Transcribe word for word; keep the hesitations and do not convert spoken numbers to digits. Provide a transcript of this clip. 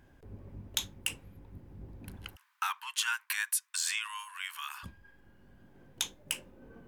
Abuja get zero river.